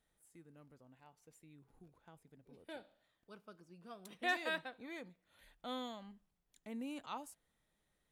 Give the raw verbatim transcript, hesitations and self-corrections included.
see the numbers on the house to see who house even to pull up to. Where the fuck is we going? You hear me? You hear me? Um, and then also,